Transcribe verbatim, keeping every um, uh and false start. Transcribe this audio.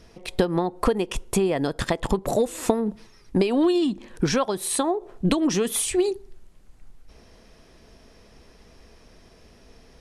directement connecté à notre être profond. Mais oui, je ressens, donc je suis.